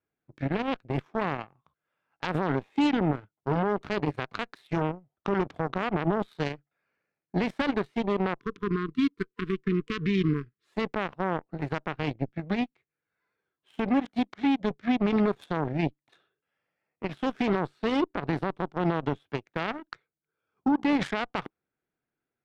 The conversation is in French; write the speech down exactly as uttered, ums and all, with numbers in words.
populaire des foires. Avant le film, on montrait des attractions que le programme annonçait. Les salles de cinéma proprement dites, avec une cabine séparant les appareils du public, se multiplient depuis mille neuf cent huit. Elles sont financées par des entrepreneurs de spectacles ou déjà par